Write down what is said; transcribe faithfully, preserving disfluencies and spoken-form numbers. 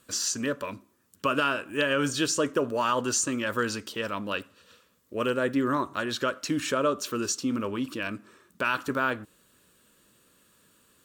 snip them. But that, yeah, it was just like the wildest thing ever as a kid. I'm like, what did I do wrong? I just got two shutouts for this team in a weekend, back to back.